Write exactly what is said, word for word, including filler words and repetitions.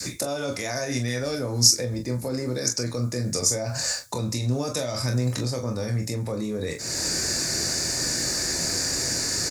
todo lo que haga dinero lo uso en mi tiempo libre, estoy contento. O sea, continúo trabajando incluso cuando es mi tiempo libre.